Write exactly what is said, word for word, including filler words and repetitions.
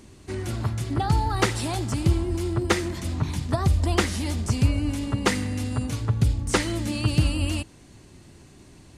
No one can do the things you do to me.